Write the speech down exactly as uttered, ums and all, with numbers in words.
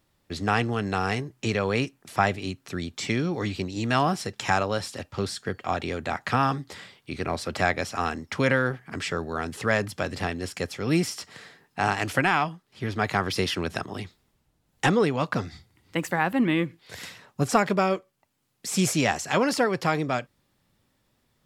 It was nine one nine, eight oh eight, five eight three two, or you can email us at catalyst at postscript audio dot com. You can also tag us on Twitter. I'm sure we're on Threads by the time this gets released. Uh, and for now, here's my conversation with Emily. Emily, welcome. Thanks for having me. Let's talk about C C S. I want to start with talking about